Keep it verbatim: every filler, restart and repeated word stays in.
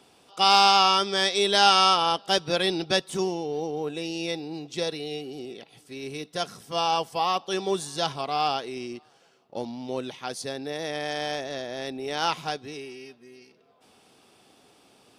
قام إلى قبر بتولي جريح فيه تخفى فاطم الزهراء أم الحسنين يا حبيبي.